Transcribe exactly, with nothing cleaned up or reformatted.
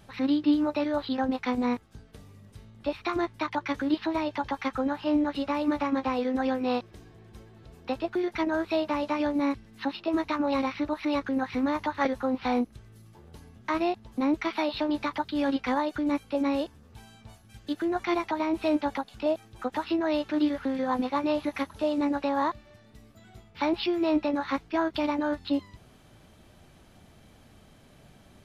スリーディー モデルお披露目かな。テスタマッタとかクリソライトとかこの辺の時代まだまだいるのよね。出てくる可能性大だよな。そしてまたもやラスボス役のスマートファルコンさん。あれ、なんか最初見た時より可愛くなってない？行くのからトランセンドと来て、今年のエイプリルフールはメガネーズ確定なのでは？ さん 周年での発表キャラのうち、